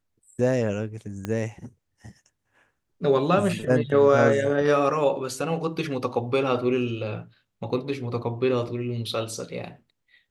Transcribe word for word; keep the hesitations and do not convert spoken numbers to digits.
ازاي يا راجل ازاي؟ والله مش ازاي انت هو هي بتهزر؟ هي آراء، بس أنا ما كنتش متقبلها طول ال ما كنتش متقبلها طول المسلسل يعني.